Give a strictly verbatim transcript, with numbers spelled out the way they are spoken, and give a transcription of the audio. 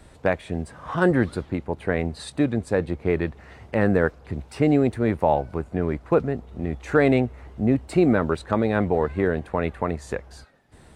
inspections, hundreds of people trained, students educated, and they're continuing to evolve with new equipment, new training, new team members coming on board here in twenty twenty-six.